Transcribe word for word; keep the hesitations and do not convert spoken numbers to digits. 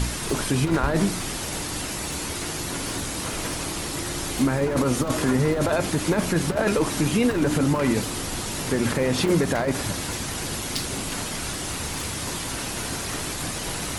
اكسجين عادي. ما هي بالظبط دي هي بقى بتتنفس بقى الاكسجين اللي في الميه بالخياشيم بتاعتها.